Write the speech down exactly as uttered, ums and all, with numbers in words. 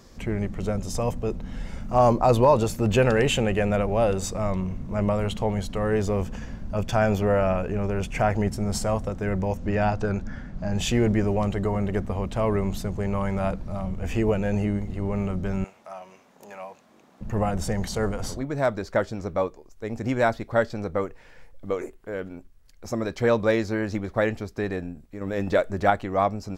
opportunity presents itself, but um, as well, just the generation again that it was. Um, my mother's told me stories of of times where uh, you know, there's track meets in the south that they would both be at, and and she would be the one to go in to get the hotel room, simply knowing that um, if he went in, he he wouldn't have been um, you know, provide the same service. We would have discussions about things, and he would ask me questions about about um, some of the trailblazers. He was quite interested in you know in ja the Jackie Robinson